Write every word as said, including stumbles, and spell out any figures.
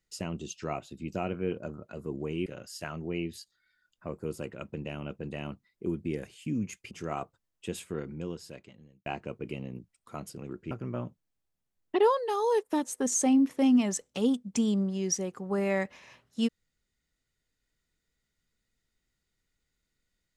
sound just drops. If you thought of it of, of a wave, uh, sound waves, how it goes like up and down, up and down, it would be a huge drop just for a millisecond and then back up again and constantly repeat. Talking about? I don't know if that's the same thing as eight D music where you